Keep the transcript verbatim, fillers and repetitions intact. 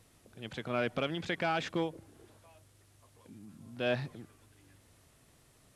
Oni překonali první překážku, kde